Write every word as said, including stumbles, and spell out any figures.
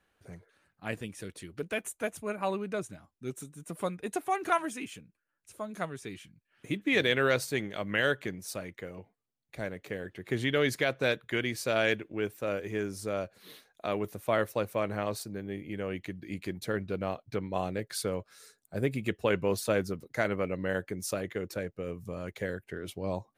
thing. I think so too. But that's that's what Hollywood does now. That's it's a fun it's a fun conversation. It's a fun conversation. He'd be an interesting American Psycho kind of character because you know he's got that goody side with uh, his uh, uh, with the Firefly Funhouse, and then you know he could he can turn de- demonic. So I think he could play both sides of kind of an American Psycho type of uh, character as well.